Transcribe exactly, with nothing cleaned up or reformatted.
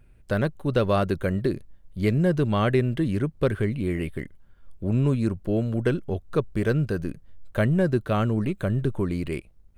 தனக்குதவாது கண்டு என்னது மாடென்று இருப்பர்கள் ஏழைகள் உன்னுயிர் போம்உடல் ஒக்கப் பிறந்தது கண்ணது காணொளி கண்டுகொளீரே.